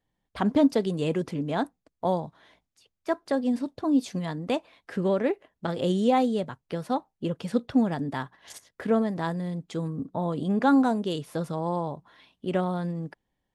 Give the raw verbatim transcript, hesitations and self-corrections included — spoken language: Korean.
단편적인 예로 들면, 어, 직접적인 소통이 중요한데, 그거를 막 에이아이에 맡겨서 이렇게 소통을 한다. 그러면 나는 좀, 어, 인간관계에 있어서 이런